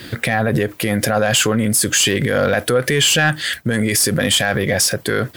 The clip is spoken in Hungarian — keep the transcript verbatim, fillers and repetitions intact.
kell egyébként, ráadásul nincs szükség letöltésre, böngészőben is elvégezhető